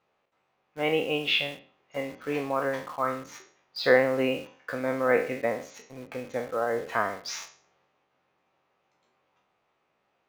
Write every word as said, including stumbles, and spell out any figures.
Many ancient and pre-modern coins certainly commemorate events in contemporary times.